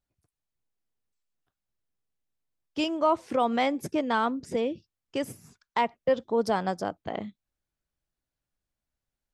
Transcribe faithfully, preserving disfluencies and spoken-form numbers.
King of romance के नाम से किस एक्टर को जाना जाता है?